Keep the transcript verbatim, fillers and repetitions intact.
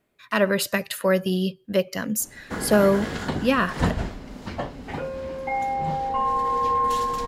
out of respect for the victims. So yeah.